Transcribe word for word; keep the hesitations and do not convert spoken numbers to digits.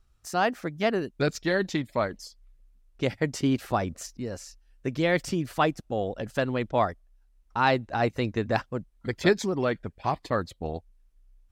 Side, forget it. That's guaranteed fights. Guaranteed fights, yes. The Guaranteed Fights Bowl at Fenway Park. I I think that that would... The kids would like the Pop-Tarts Bowl.